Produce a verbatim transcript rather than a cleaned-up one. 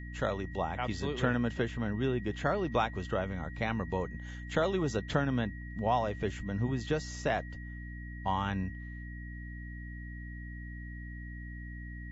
Charlie Black. Absolutely. He's a tournament fisherman, really good. Charlie Black was driving our camera boat, and Charlie was a tournament walleye fisherman who was just set on